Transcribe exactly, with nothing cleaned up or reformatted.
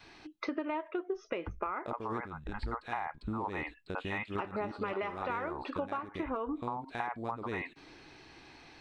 To the left of the spacebar. Upper ribbon, insert tab two of eight. To change ribbon, I press my left arrow to go back to home. Home tab one of eight.